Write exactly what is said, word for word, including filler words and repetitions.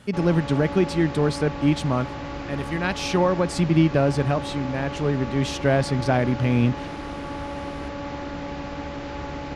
delivered directly to your doorstep each month. And if you're not sure what C B D does, it helps you naturally reduce stress, anxiety, pain,